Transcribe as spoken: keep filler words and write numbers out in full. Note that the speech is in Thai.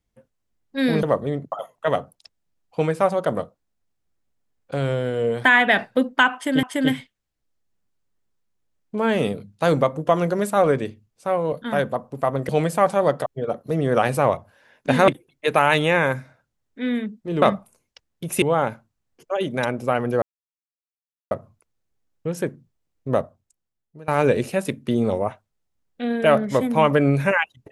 อืมคงจะแบบไม่มีก็แบบคงไม่เศร้าเท่ากับแบบเออตายแบบปุ๊บปั๊บใช่ไหมใช่ไหมที่ที่ไม่ตายแบบปั๊บปุ๊บปั๊บมันก็ไม่เศร้าเลยดิเศร้าอ่าตายแบบปั๊บปุ๊บปั๊บมันก็คงไม่เศร้าเท่ากับกับเวลาไม่มีเวลาให้เศร้าอ่ะแต่ถ้าอืมจะตายอย่างเงี้ยอืมไม่รู้แบบอีกสิว่าถ้าอีกนานจะตายมันจะแบบรู้สึกแบบเวลาเหลืออีกแค่สิบปีเองเหรอวะเออแต่แบบใช่ไหมพอมันเป็นห้า